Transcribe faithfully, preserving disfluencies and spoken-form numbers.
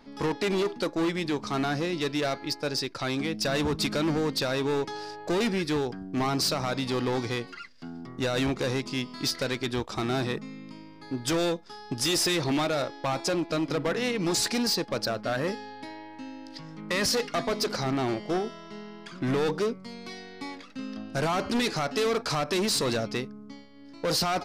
protein युक्त कोई भी जो खाना है यदि आप इस तरह से खाएंगे, चाहे वो चिकन हो, चाहे वो कोई भी जो मांसाहारी जो लोग हैं, या यूं कहे कि इस तरह के जो खाना है जो जिसे हमारा पाचन तंत्र बड़े मुश्किल से पचाता है, ऐसे अपच खानाओं को लोग रात में खाते और खाते ही सो जाते और साथ